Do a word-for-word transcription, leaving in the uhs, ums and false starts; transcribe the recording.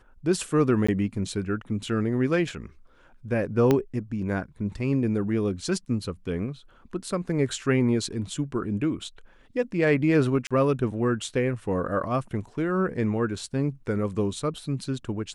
This further may be considered concerning relation, that though it be not contained in the real existence of things, but something extraneous and superinduced, yet the ideas which relative words stand for are often clearer and more distinct than of those substances to which